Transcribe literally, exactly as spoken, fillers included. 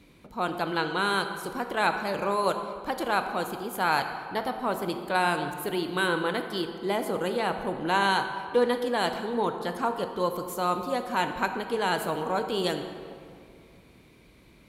พรกำลังมากสุภัตราไพโรจน์พัชราพรสิทธิศาสตร์ณัฐพรสนิทกลางสิริมามานกิจและสุรยาพรหมล่าโดยนักกีฬาทั้งหมดจะเข้าเก็บตัวฝึกซ้อมที่อาคารพักนักกีฬาสองร้อยเตียง